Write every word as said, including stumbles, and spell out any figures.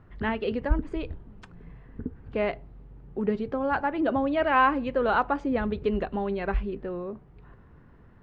Nah kayak gitu kan pasti kayak udah ditolak tapi nggak mau nyerah gitu loh. Apa sih yang bikin nggak mau nyerah gitu?